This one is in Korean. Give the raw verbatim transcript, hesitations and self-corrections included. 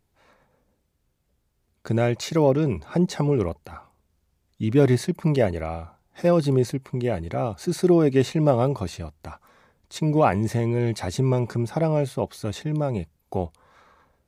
그날 칠월은 한참을 울었다. 이별이 슬픈 게 아니라 헤어짐이 슬픈 게 아니라 스스로에게 실망한 것이었다. 친구 안생을 자신만큼 사랑할 수 없어 실망했고